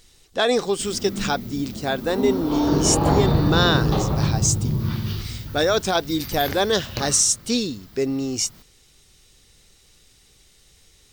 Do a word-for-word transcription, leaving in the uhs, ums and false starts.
در این خصوص که تبدیل کردن نیستی محض به هستی و یا تبدیل کردن هستی به نیست